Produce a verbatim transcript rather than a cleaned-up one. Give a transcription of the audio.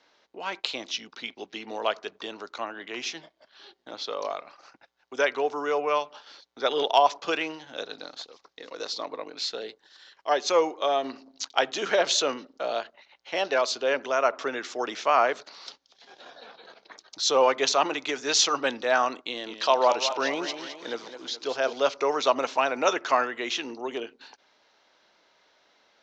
Why can't you people be more like the Denver congregation? You know, so I don't, would that go over real well? Was that a little off-putting? I don't know. So anyway, that's not what I'm going to say. All right, so um, I do have some uh, handouts today. I'm glad I printed forty-five. So I guess I'm going to give this sermon down in, in Colorado, Colorado Springs, Springs, and if we still have leftovers, I'm going to find another congregation, and we're going to